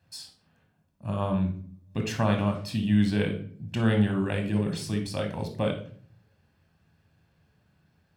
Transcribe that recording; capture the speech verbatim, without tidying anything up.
Um, but try not to use it during your regular sleep cycles. But